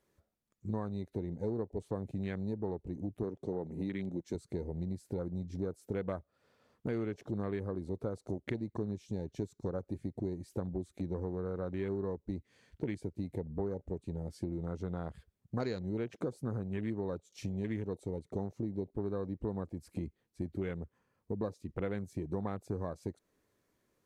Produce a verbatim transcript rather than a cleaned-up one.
No a niektorým europoslankyniam nebolo pri útorkovom hearingu českého ministra nič viac treba. Na Jurečku naliehali s otázkou, kedy konečne aj Česko ratifikuje Istanbulský dohovor Rady Európy, ktorý sa týka boja proti násiliu na ženách. Marian Jurečka v snahe nevyvolať či nevyhrocovať konflikt odpovedal diplomaticky, citujem, v oblasti prevencie domáceho a sexuálneho